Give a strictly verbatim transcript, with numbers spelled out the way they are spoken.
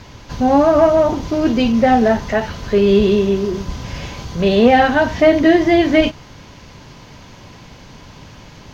Hodik da la kafri, me a rafen deus evek.